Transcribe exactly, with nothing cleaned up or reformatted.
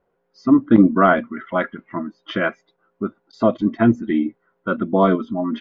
Something bright reflected from his chest with such intensity that the boy was momentarily